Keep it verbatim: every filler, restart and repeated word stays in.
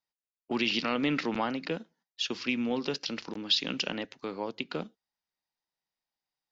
Originalment romànica, sofrí moltes transformacions en època gòtica.